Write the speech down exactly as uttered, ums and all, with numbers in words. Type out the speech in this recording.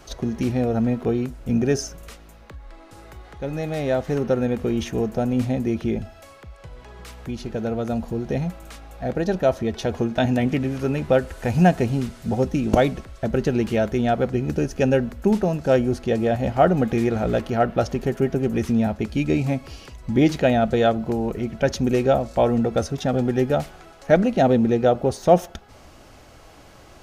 खुलती है और हमें कोई इंग्रेस करने में या फिर उतरने में कोई इशू होता नहीं है। देखिए पीछे का दरवाज़ा हम खोलते हैं, एपरेचर काफ़ी अच्छा खुलता है, नब्बे डिग्री तो नहीं बट कहीं ना कहीं बहुत ही वाइड एपरेचर लेके आते हैं। यहाँ पे आप देखेंगे तो इसके अंदर टू टोन का यूज़ किया गया है, हार्ड मटेरियल, हालांकि हार्ड प्लास्टिक है, ट्विटर की प्लेसिंग यहाँ पे की गई है। बेज का यहाँ पे आपको एक टच मिलेगा, पावर विंडो का स्विच यहाँ पे मिलेगा, फैब्रिक यहाँ पे मिलेगा आपको सॉफ्ट